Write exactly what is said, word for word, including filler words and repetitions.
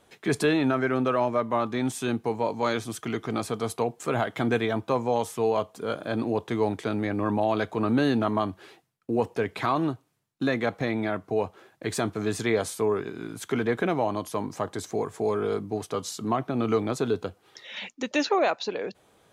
Kristin, innan vi rundar av här, bara din syn på vad, vad är det som skulle kunna sätta stopp för det här? Kan det rent av vara så att en återgång till en mer normal ekonomi när man åter kan lägga pengar på exempelvis resor, skulle det kunna vara något som faktiskt får, får bostadsmarknaden att lugna sig lite? Det, det tror jag absolut.